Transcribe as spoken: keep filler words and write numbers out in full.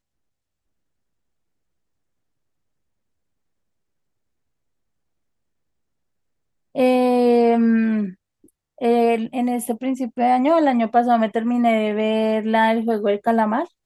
Em, el- en este principio de año, el año pasado me terminé de ver la del juego del calamar.